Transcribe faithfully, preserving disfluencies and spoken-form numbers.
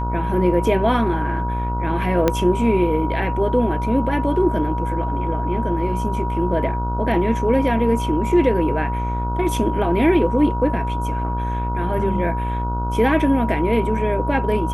然后那个健忘啊，然后还有情绪爱波动啊，情绪不爱波动可能不是老年，老年可能又心绪平和点。我感觉除了像这个情绪这个以外，但是情老年人有时候也会发脾气哈，然后就是其他症状感觉也就是怪不得以前。